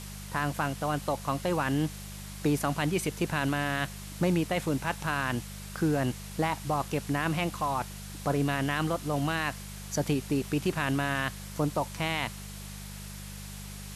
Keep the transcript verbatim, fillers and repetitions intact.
ทางฝั่งตะวันตกของไต้หวันปีสองพันยี่สิบที่ผ่านมาไม่มีไต้ฝุ่นพัดผ่านเขื่อนและบ่อเก็บน้ำแห้งขอดปริมาณน้ำลดลงมากสถิติปีที่ผ่านมาฝนตกแค่